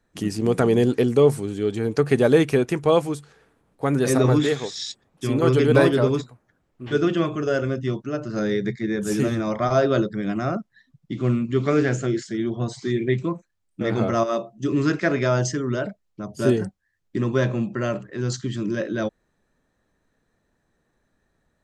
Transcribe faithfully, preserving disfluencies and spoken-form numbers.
Quísimo también el, el Dofus. Yo, yo siento que ya le dediqué tiempo a Dofus cuando ya El estaba más viejo. Dofus, yo Si me no, acuerdo yo que, le hubiera no, yo el dedicado Dofus, tiempo. yo el Ujú. Dofus yo me acuerdo de haber metido plata, o sea, de, de que de verdad yo Sí. también ahorraba igual lo que me ganaba. Y con, yo cuando ya estoy, estoy lujoso, estoy rico, me Ajá. compraba, yo no sé, cargaba el celular, la plata, Sí. y no podía comprar la suscripción, la, la